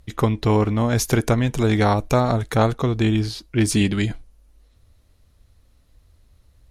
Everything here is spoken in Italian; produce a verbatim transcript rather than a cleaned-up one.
Il contorno è strettamente legata al calcolo dei residui.